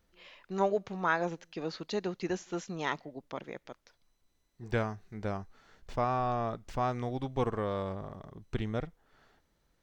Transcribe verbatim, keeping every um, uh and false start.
Много помага за такива случаи да отида с някого първия път. Да, да. Това, това е много добър а, пример.